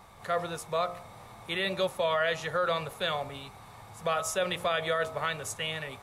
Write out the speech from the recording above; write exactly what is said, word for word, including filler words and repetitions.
cover this buck. He didn't go far, as you heard on the film. He was about seventy-five yards behind the stand, and he